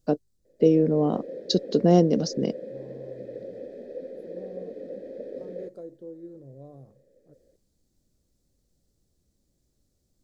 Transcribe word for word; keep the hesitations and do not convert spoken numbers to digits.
かっていうのは、ちょっと悩んでますね。